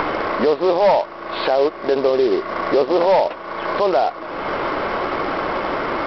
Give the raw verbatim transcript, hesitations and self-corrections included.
有时候小电动力，有时候重的